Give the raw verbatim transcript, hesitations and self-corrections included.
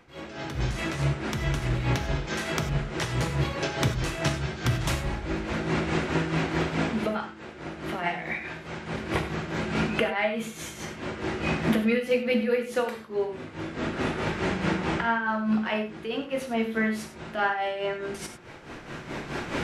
Fire. Guys, the music video is so cool. Um, I think it's my first time